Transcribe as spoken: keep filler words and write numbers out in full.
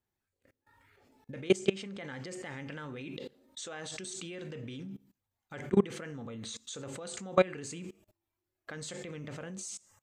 The base station can adjust the antenna weight so as to steer the beam at two different mobiles. So the first mobile receive constructive interference